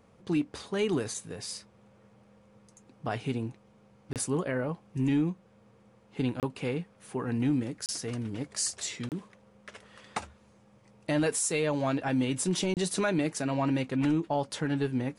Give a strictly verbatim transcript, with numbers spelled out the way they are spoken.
Simply playlist this by hitting this little arrow, new, hitting OK for a new mix, say mix two. And let's say I want I made some changes to my mix and I want to make a new alternative mix.